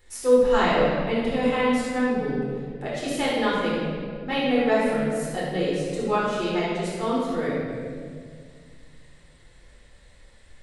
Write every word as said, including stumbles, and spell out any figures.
Still pale, and her hands trembled, but she said nothing, made no reference, at least, to what she had just gone through.